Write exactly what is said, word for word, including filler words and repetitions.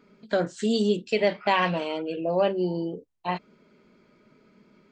الترفيه كده بتاعنا، يعني اللي هو ال...